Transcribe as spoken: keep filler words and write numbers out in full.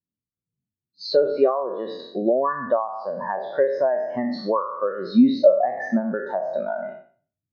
Sociologist Lorne Dawson has criticized Kent's work for his use of ex-member testimony.